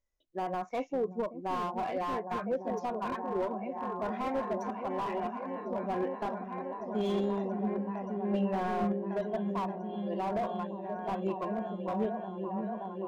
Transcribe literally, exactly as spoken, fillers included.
là nó sẽ phụ thuộc vào gọi là tám mươi phần trăm là ăn uống, còn hai mươi phần trăm còn lại là phụ thuộc vào luyện tập. Thì mình là dân văn phòng, người lao động mà làm gì có một có việc